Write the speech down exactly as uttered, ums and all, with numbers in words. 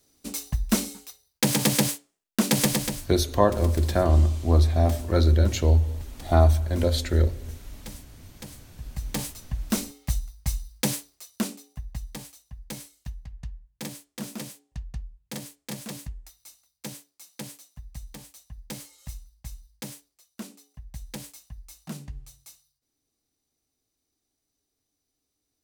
This part of the town was half residential, half industrial.